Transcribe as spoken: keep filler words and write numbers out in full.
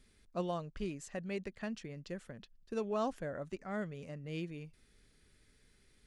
A long peace had made the country indifferent to the welfare of the army and navy.